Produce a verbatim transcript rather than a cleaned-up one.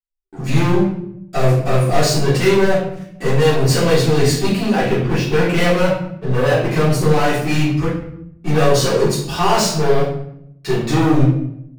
view of, of us and the table, and then when somebody's really speaking, I can push their camera, and then that becomes the live feed. Put, you know, so it's possible to do